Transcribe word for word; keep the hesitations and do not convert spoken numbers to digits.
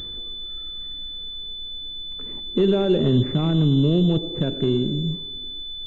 إذا الإنسان مو متقي